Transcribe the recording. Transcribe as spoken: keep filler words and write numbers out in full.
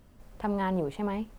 ทำงานอยู่ใช่ไหม